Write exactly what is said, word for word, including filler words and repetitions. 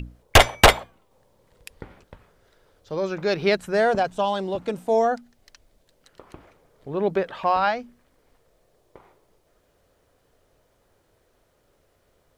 So those are good hits there. That's all I'm looking for. A little bit high.